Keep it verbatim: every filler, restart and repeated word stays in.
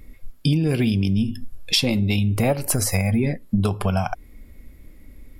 Il Rimini scende in terza serie dopo la